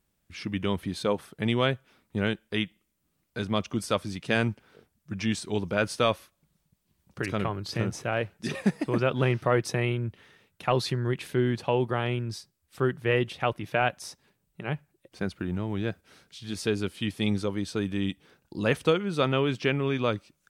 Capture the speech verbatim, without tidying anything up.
you should be doing for yourself anyway. You know, eat as much good stuff as you can, reduce all the bad stuff. Pretty common of, sense, kind of, eh? Yeah. So was that lean protein, calcium-rich foods, whole grains, fruit, veg, healthy fats, you know? Sounds pretty normal, yeah. She just says a few things, obviously. The leftovers, I know, is generally like